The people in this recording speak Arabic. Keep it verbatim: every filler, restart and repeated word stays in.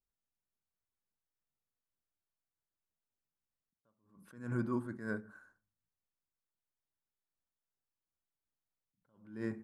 فين الهدوء في كده؟ طب ليه؟